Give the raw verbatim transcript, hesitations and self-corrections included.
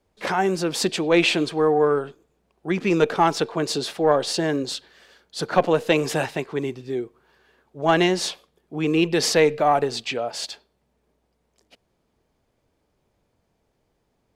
kinds of situations where we're reaping the consequences for our sins, there's a couple of things that I think we need to do. One is we need to say God is just.